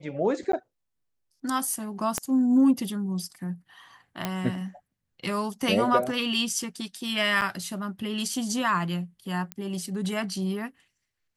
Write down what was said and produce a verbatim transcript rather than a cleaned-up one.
de música? Nossa, eu gosto muito de música. É, eu tenho uma Legal. playlist aqui que é, a- chama playlist diária, que é a playlist do dia a dia.